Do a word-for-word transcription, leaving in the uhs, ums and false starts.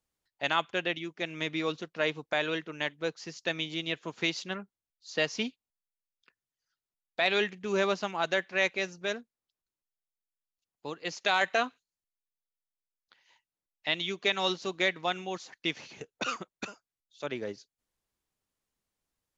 And after that, you can maybe also try for Palo Alto Network System Engineer Professional, S E S I. Palo Alto do have some other track as well for starter. And you can also get one more certificate. Sorry, guys.